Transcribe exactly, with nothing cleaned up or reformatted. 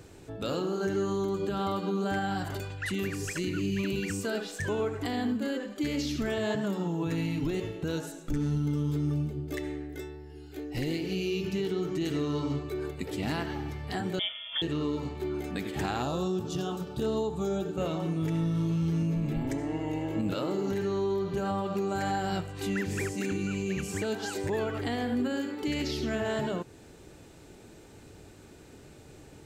The little dog laughed to see such sport, and the dish ran away with the spoon. Hey diddle diddle, the cat and the fiddle, the cow jumped over the moon. The little dog laughed to see such sport, and the dish ran away.